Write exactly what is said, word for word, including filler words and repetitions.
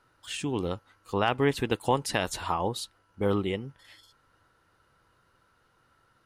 Schuler collaborates with the Konzerthaus Berlin.